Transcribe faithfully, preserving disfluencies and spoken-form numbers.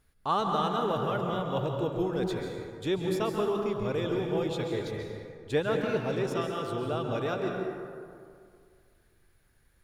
આ નાના વહાણમાં મહત્ત્વપૂર્ણ છે, જે મુસાફરોથી ભરેલું હોઈ શકે છે, જેનાથી હલેસાના ઝોલા મર્યાદિત